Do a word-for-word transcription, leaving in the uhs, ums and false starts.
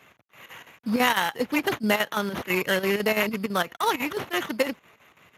Yeah, if we just met on the street earlier today and you'd been like, "Oh, you just finished a big